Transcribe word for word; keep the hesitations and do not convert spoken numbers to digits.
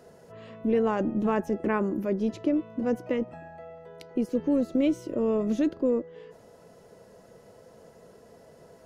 Влила двадцать грамм водички, двадцать пять, и сухую смесь в жидкую.